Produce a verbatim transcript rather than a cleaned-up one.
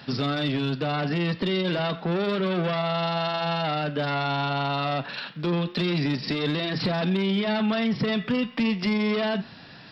Os anjos das estrelas coroada, doutrina e excelência minha mãe sempre pedia.